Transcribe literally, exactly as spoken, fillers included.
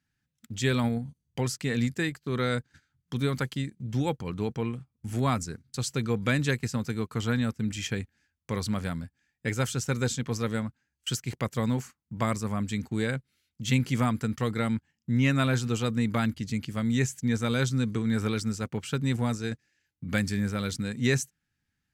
dzielą polskie elity i które budują taki duopol, duopol władzy. Co z tego będzie, jakie są tego korzenie, o tym dzisiaj porozmawiamy. Jak zawsze serdecznie pozdrawiam wszystkich patronów, bardzo wam dziękuję. Dzięki wam ten program nie należy do żadnej bańki, dzięki wam jest niezależny, był niezależny za poprzedniej władzy, będzie niezależny, jest